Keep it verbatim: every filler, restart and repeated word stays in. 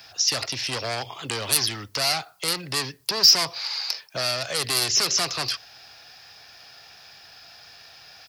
certifieront le résultat et des deux cents euh, et des sept cent trente